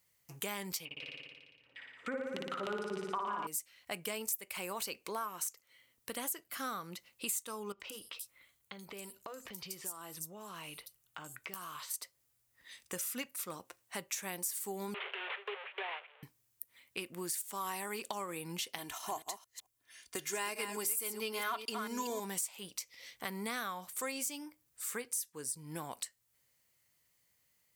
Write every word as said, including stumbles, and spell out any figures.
Ganting. Brooklyn closed his eyes against the chaotic blast, but as it calmed, he stole a peek, and then opened his eyes wide, aghast. The flip-flop had transformed. It was fiery orange and hot. The dragon was sending out enormous heat, and now, freezing, Fritz was not.